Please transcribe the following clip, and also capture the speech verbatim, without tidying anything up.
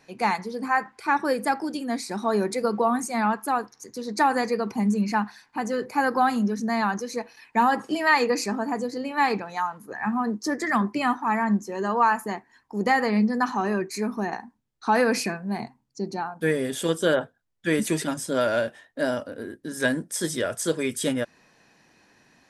美感，就是它它会在固定的时候有这个光线，然后照就是照在这个盆景上，它就它的光影就是那样，就是然后另外一个时候它就是另外一种样子，然后就这种变化让你觉得哇塞，古代的人真的好有智慧，好有审美，就这样子。对，说这对就像是呃人自己啊智慧建立。